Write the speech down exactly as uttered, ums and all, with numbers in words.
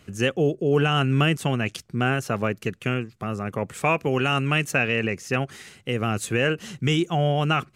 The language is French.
Il disait au, au lendemain de son acquittement, ça va être quelqu'un, je pense, encore plus fort. Puis au lendemain de sa réélection éventuelle. Mais on en